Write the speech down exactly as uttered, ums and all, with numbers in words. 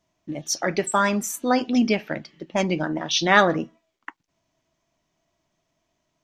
Myths are defined slightly different depending on nationality.